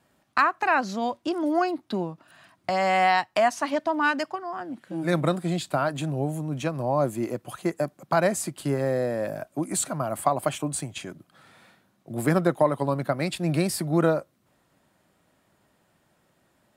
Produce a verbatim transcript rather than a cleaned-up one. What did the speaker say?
atrasou e muito é, essa retomada econômica. Lembrando que a gente está, de novo, no dia nove, é porque é, parece que é... Isso que a Mara fala faz todo sentido. O governo decola economicamente, ninguém segura